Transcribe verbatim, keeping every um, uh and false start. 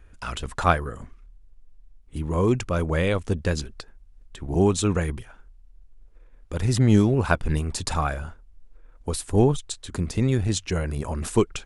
out of Cairo. He rode by way of the desert towards Arabia, but his mule happening to tire, was forced to continue his journey on foot.